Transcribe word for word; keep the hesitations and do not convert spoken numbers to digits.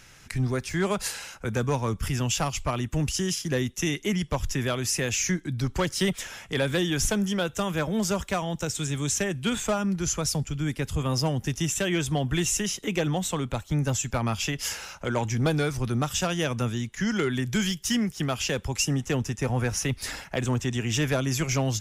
Qu'une voiture, d'abord prise en charge par les pompiers, il a été héliporté vers le C H U de Poitiers. Et la veille samedi matin, vers onze heures quarante à Sauzé-Vaucet, deux femmes de soixante-deux et quatre-vingts ans ont été sérieusement blessées, également sur le parking d'un supermarché. Lors d'une manœuvre de marche arrière d'un véhicule, les deux victimes qui marchaient à proximité ont été renversées. Elles ont été dirigées vers les urgences.